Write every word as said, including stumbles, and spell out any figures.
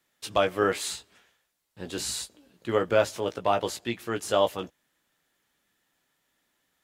by verse and just do our best to let the Bible speak for itself. And